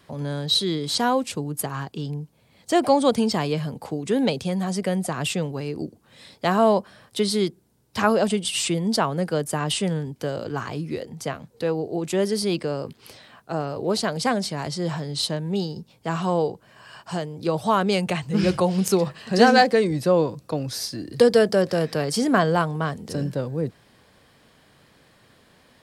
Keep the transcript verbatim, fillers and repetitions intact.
呢是消除杂音。这个工作听起来也很酷，就是每天他是跟杂讯为伍，然后就是他会要去寻找那个杂讯的来源，这样对我我觉得这是一个呃，我想象起来是很神秘，然后很有画面感的一个工作，很像在跟宇宙共事。对对对对对，其实蛮浪漫的，真的。我也